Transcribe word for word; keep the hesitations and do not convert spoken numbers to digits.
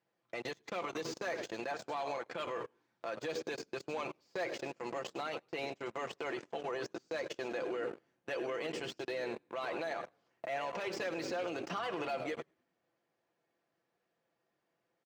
and just cover this section. That's why I want to cover uh, just this this one section from verse nineteen through verse thirty-four is the section that we're that we're interested in right now. And on page seventy-seven, the title that I've given